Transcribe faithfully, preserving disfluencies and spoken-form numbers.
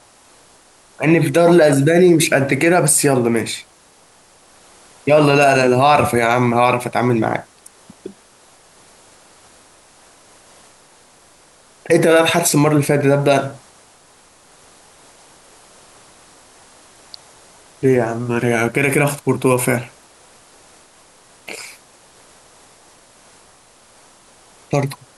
مع اني في الدوري الاسباني مش قد كده، بس يلا ماشي. يلا، لا لا لا، هعرف يا عم، هعرف اتعامل معاه. انت بقى بحدث المره اللي فاتت ده بقى. ليه يا عم؟ أنا كده كده اخد كورتوا فعلا. اخترت.